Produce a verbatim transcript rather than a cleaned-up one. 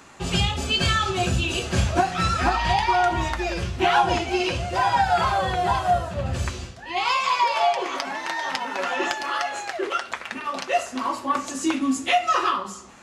Now, Mickey. Go, Mickey. Go, Mickey. Go. Yay! Nice, guys. Now this mouse wants to see who's in the house.